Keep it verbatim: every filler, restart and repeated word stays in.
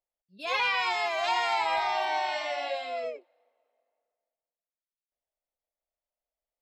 Yay!